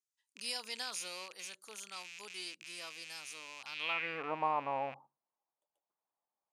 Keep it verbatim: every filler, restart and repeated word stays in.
Giovinazzo is a cousin of Buddy Giovinazzo and Larry Romano.